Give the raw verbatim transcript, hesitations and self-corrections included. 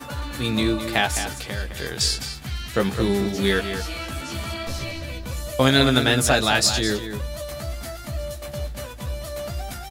new cast of characters from who we're going on on the men's side last year.